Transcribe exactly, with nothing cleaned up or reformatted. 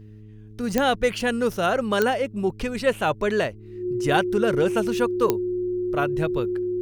तुझ्या अपेक्षांनुसार मला एक मुख्य विषय सापडलाय ज्यात तुला रस असू शकतो. प्राध्यापक